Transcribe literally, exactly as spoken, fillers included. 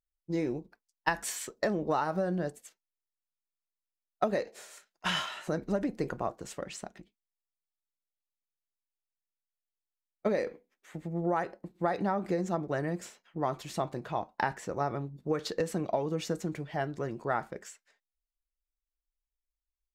new X eleven. It's okay. Let, let me think about this for a second. Okay, right right now games on Linux run through something called X eleven, which is an older system to handling graphics.